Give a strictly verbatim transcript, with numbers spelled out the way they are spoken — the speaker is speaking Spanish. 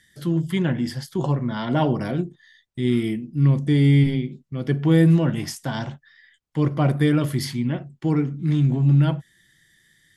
Tú finalizas tu jornada laboral, eh, no te, no te pueden molestar por parte de la oficina por ninguna